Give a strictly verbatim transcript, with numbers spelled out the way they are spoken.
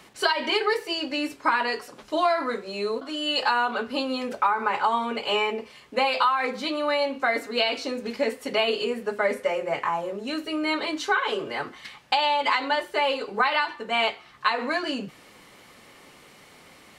So I did receive these products for review. The um, opinions are my own and they are genuine first reactions because today is the first day that I am using them and trying them. And I must say right off the bat, I really